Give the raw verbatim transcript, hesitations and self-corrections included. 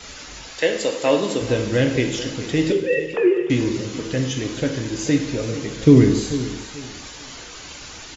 Tens of thousands of them rampaged to potato fields and potentially threatened the safety of Olympic tourists.